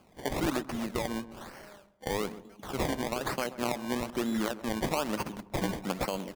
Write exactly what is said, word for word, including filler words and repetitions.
viele, die dann verschiedene Reichweiten haben, je nachdem wie alt man fahren möchte, die kommt man schon.